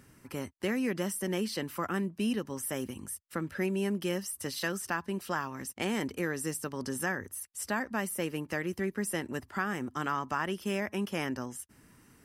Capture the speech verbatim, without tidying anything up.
They're your destination for unbeatable savings. From premium gifts to show-stopping flowers and irresistible desserts. Start by saving thirty-three percent with Prime on all body care and candles.